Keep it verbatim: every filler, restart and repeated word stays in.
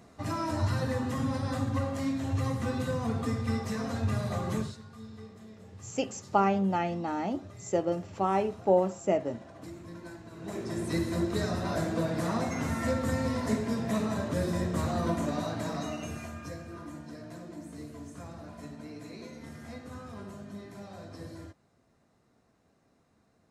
six five nine nine seven five four seven.